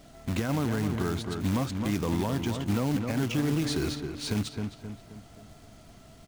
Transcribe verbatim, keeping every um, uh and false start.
Gamma ray bursts must be the largest known energy releases since